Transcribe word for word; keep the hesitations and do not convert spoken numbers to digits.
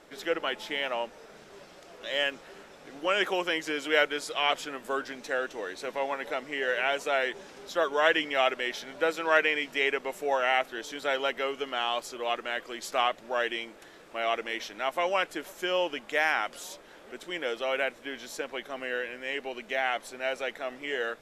Just go to my channel, and one of the cool things is we have this option of virgin territory. So if I want to come here, as I start writing the automation, it doesn't write any data before or after. As soon as I let go of the mouse, it'll automatically stop writing my automation. Now if I want to fill the gaps between those, all I'd have to do is just simply come here and enable the gaps, and as I come here,